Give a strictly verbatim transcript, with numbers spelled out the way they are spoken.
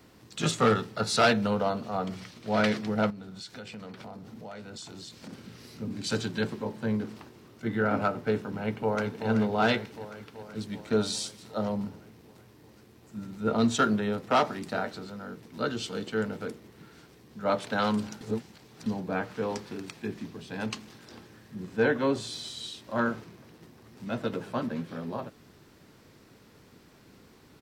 Just for a side note on, on why we're having a discussion on, on why this is going to be such a difficult thing to figure out how to pay for mag chloride and the like, is because um, the uncertainty of property taxes in our legislature, and if it drops down no backfill to fifty percent, there goes our method of funding for a lot of